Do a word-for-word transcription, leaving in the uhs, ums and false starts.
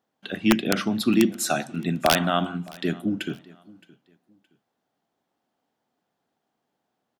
erhielt er schon zu Lebzeiten den Beinamen „der Gute“.